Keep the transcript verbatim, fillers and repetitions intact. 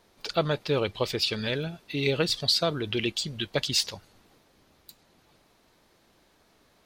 Amateur et professionnel et est responsable de l'équipe de Pakistan.